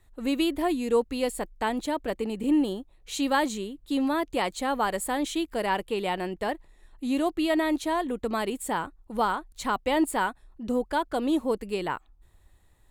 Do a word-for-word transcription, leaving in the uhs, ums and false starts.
विविध युरोपीय सत्तांच्या प्रतिनिधींनी शिवाजी किंवा त्याच्या वारसांशी करार केल्यानंतर युरोपीयनांच्या लुटमारीचा वा छाप्यांचा धोका कमी होत गेला.